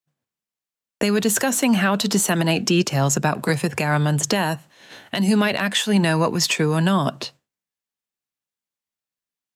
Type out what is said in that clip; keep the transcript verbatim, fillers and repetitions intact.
They were discussing how to disseminate details about Griffith Garamund's death and who might actually know what was true or not.